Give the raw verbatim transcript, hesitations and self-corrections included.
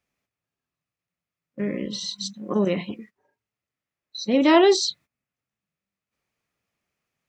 Where is system? Oh yeah, here. Save datas?